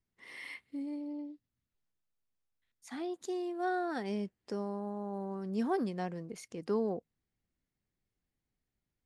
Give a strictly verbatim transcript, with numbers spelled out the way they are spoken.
へえ。最近は、えっと、日本になるんですけど、